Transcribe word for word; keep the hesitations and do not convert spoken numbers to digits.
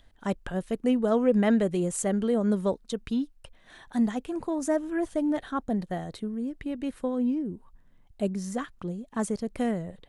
I perfectly well remember the assembly on the Vulture Peak, and I can cause everything that happened there to reappear before you, exactly as it occurred.